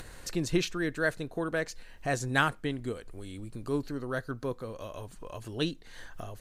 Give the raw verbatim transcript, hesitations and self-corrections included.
Redskins' history of drafting quarterbacks has not been good. We we can go through the record book of of, of late, of